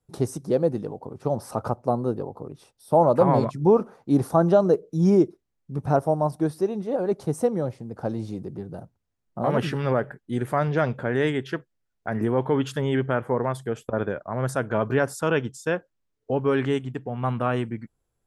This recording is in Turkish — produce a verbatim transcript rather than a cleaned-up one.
kesik yemedi Livakovic. Oğlum sakatlandı Livakovic. Sonra da tamam. mecbur İrfan Can da iyi bir performans gösterince öyle kesemiyor şimdi kaleciyi de birden. Anladın Ama mı? şimdi bak İrfan Can kaleye geçip yani Livakovic'den iyi bir performans gösterdi. Ama mesela Gabriel Sara gitse o bölgeye gidip ondan daha iyi bir